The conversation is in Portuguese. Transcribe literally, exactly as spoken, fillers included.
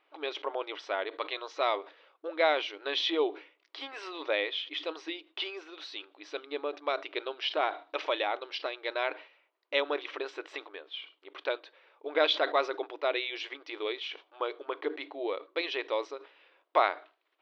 Comentos para o meu aniversário. Para quem não sabe, um gajo nasceu quinze do dez e estamos aí quinze do cinco. E se a minha matemática não me está a falhar, não me está a enganar, é uma diferença de cinco meses. E portanto, um gajo está quase a completar aí os vinte e dois. Uma, uma capicua bem jeitosa. Pá,